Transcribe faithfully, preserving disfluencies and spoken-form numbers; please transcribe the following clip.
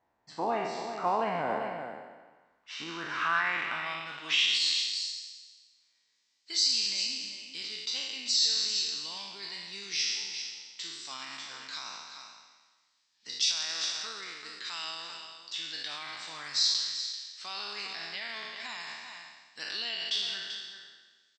his voice calling her. She would hide among the bushes. This evening, it had taken Sylvie longer than usual to find her cow. The child hurried the cow through the dark forest, following a narrow path that led to her